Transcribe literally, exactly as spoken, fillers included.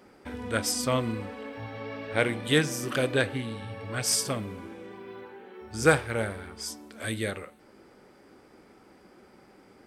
دستان هرگز قدحی مستان، زهر است اگر